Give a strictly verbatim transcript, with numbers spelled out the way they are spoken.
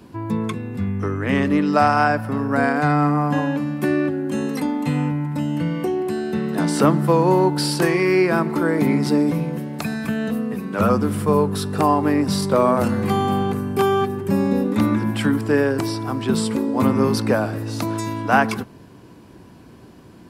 or any life around. Now some folks say I'm crazy, and other folks call me a star. The truth is, I'm just one of those guys that likes to